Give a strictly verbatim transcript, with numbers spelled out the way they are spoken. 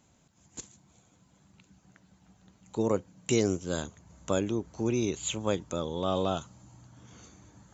город пенза палю кури свадьба la la